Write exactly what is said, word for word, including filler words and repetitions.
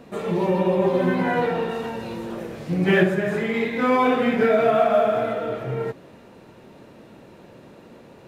Necesito olvidar